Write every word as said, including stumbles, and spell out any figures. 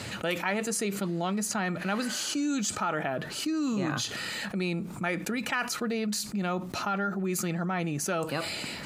Like, I have to say, for the longest time, and I was a huge Potterhead, huge. Yeah. I mean, my three cats were named, you know, Potter, Weasley, and Hermione. So yep.